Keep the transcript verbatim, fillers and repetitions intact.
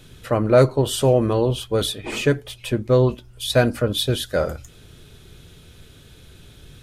from local sawmills was shipped to build San Francisco.